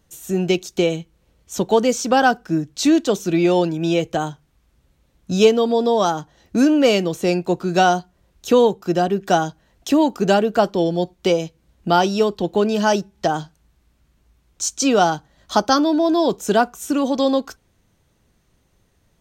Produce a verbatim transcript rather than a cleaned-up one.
進んできて、そこでしばらく躊躇するように見えた。家の者は運命の宣告が今日下るか今日下るかと思って舞を床に入った。父は旗の者を辛くするほどの